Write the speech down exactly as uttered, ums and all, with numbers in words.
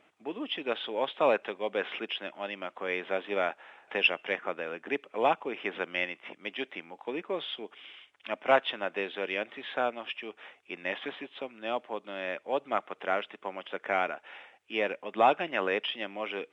Budući da su ostale tegobe slične onima koje izaziva teža prehlada ili grip, lako ih je zamijeniti. Međutim, ukoliko su praćena dezorijentisanošću i nesvjesticom, neophodno je odmah potražiti pomoć lekara, jer odlaganje liječenja može